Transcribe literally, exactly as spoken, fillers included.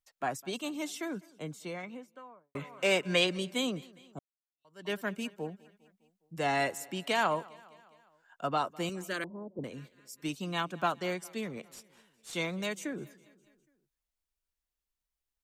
By speaking his truth and sharing his story, it made me think all the different people that speak out about things that are happening, speaking out about their experience, sharing their truth.